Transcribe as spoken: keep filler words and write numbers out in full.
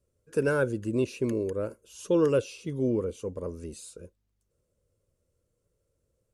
Delle sette navi di Nishimura, solo la "Shigure" sopravvisse.